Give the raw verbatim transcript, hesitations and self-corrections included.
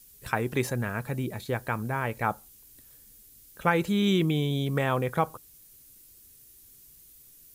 ไขปริศนาคดีอาชญากรรมได้ครับใครที่มีแมวในครอบ